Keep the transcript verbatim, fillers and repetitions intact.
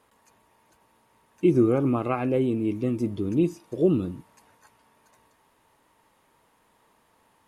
Idurar merra ɛlayen yellan di ddunit ɣummen.